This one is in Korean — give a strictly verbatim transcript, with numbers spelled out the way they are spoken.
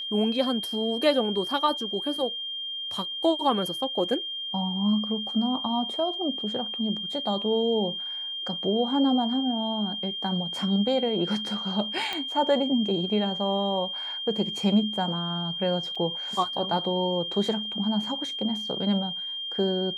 용기 한 두 개 정도 사 가지고 계속 바꿔가면서 썼거든? 아 그렇구나. 아 최하종 도시락통이 뭐지? 나도 그러니까 뭐 하나만 하면 일단 뭐 장비를 이것저것 사 들이는 게 일이라서 그거 되게 재밌잖아. 그래 가지고 어 맞아. 나도 도시락통 하나 사고 싶긴 했어. 왜냐면 그